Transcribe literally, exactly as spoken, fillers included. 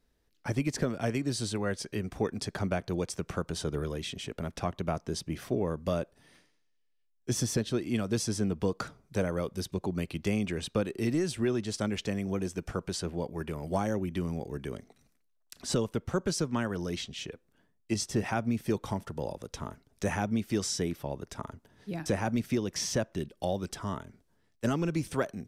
I think it's come, I think this is where it's important to come back to what's the purpose of the relationship. And I've talked about this before, but this essentially, you know, this is in the book that I wrote, This Book Will Make You Dangerous, but it is really just understanding what is the purpose of what we're doing. Why are we doing what we're doing? So if the purpose of my relationship is to have me feel comfortable all the time, to have me feel safe all the time, yeah. to have me feel accepted all the time, then I'm going to be threatened